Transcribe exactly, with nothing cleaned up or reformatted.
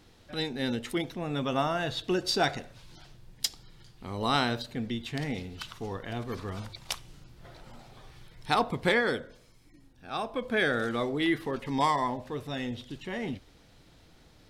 In a twinkling of an eye, a split second, our lives can be changed forever, bro. How prepared, how prepared are we for tomorrow for things to change?